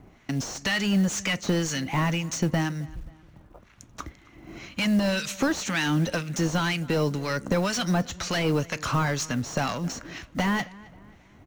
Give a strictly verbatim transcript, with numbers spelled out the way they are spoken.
and studying the sketches and adding to them. In the first round of design build work, there wasn't much play with the cars themselves. That